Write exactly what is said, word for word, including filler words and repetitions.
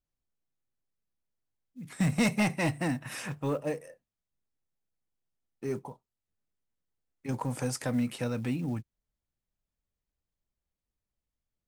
Eu, co- eu confesso que a minha aqui ela é bem útil.